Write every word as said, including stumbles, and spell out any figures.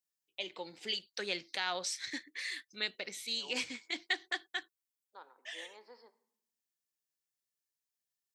el conflicto y el caos me persigue. No, no, yo en ese sentido.